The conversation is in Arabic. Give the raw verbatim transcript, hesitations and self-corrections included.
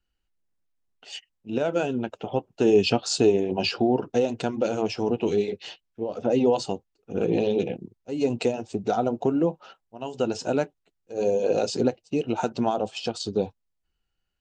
اللعبة إنك تحط شخص مشهور أيا كان بقى هو شهرته إيه، في أي وسط، آه، أيا كان في العالم كله، وأنا أفضل أسألك آه، أسئلة كتير لحد ما أعرف الشخص ده.